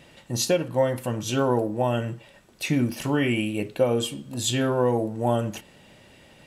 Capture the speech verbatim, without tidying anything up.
Instead of going from zero, one, two, three, it goes zero, one, three.